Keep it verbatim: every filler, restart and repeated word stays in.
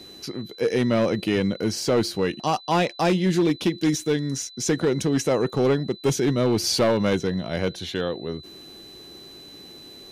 email again is so sweet. I, I, I usually keep these things secret until we start recording, but this email was so amazing I had to share it with